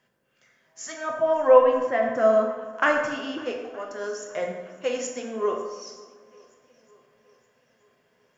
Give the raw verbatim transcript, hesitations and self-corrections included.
Singapore Rowing Centre, I T E Headquarters and Hastings Road.